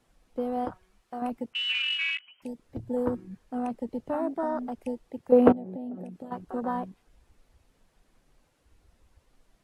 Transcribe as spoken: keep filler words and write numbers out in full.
be red, or I could, could be blue, or I could be purple, I could be green or pink or black or white.